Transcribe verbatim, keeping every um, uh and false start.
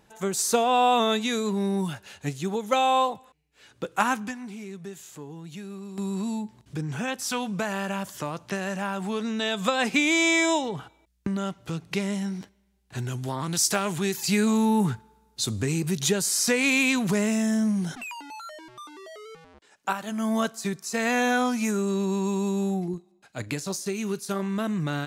First saw you, you were raw, but I've been here before you. Been hurt so bad I thought that I would never heal. Up again, and I wanna start with you. So baby, just say when. I don't know what to tell you. I guess I'll say what's on my mind.